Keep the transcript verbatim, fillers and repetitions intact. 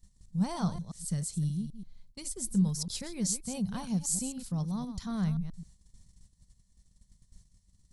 "Well," says he, "this is the most curious thing I have seen for a long time."